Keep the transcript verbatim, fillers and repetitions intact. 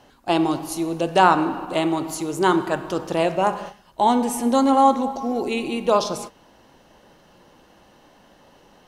emociju, da dam emociju, znam kad to treba, onda sam donela odluku i došla sam.